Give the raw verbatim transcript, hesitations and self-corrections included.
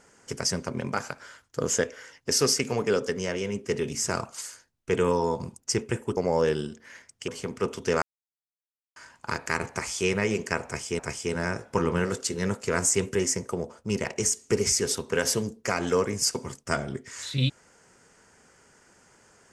vegetación también baja. Entonces, eso sí como que lo tenía bien interiorizado. Pero siempre escucho como del, que por ejemplo tú te vas a Cartagena y en Cartagena, Cartagena, por lo menos los chilenos que van siempre dicen como, mira, es precioso, pero hace un calor insoportable. Sí,